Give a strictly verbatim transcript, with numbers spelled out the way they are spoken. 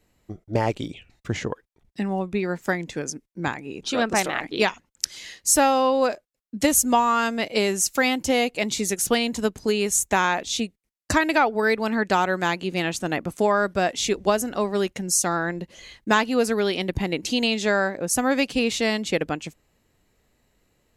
Maggie for short. And we'll be referring to as Maggie. She went by story. Maggie. Yeah. So this mom is frantic, and she's explaining to the police that she kind of got worried when her daughter Maggie vanished the night before, but she wasn't overly concerned. Maggie was a really independent teenager. It was summer vacation. She had a bunch of